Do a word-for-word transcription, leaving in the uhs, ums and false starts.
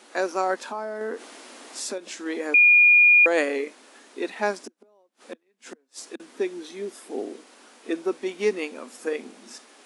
As our entire century has been gray, it has developed an interest in things youthful, in the beginning of things,